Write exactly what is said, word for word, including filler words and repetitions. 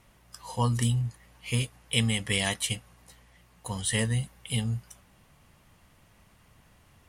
Holding GmbH con sede en